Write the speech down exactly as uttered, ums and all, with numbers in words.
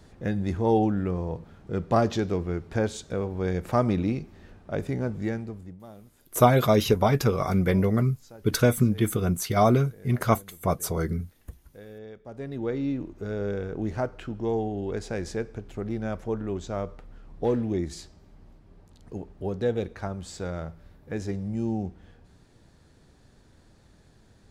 and the whole uh, budget of a, pers- of a family, I think at the end of the month. Zahlreiche weitere Anwendungen betreffen Differentiale in Kraftfahrzeugen. But anyway, uh, we had to go, as I said, Petrolina follows up always whatever comes uh, as a new